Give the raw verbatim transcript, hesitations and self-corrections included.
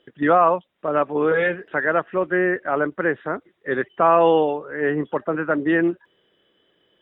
privados para poder sacar a flote a la empresa. El Estado es importante también